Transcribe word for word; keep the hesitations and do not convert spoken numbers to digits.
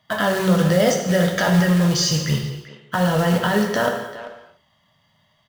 al nord-est del cap del municipi, a la vall alta